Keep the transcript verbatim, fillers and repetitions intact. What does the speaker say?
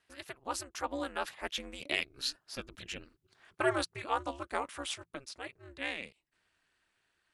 "If it wasn't trouble enough hatching the eggs," said the pigeon, "but I must be on the lookout for serpents night and day."